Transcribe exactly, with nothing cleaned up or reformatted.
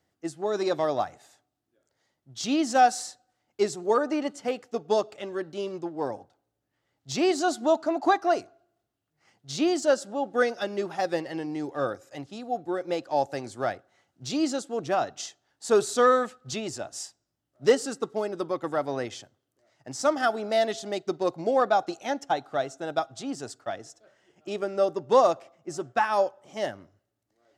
is worthy of our life. Jesus is worthy to take the book and redeem the world. Jesus will come quickly. Jesus will bring a new heaven and a new earth, and he will make all things right. Jesus will judge. So serve Jesus. This is the point of the book of Revelation. And somehow we managed to make the book more about the Antichrist than about Jesus Christ, even though the book is about him.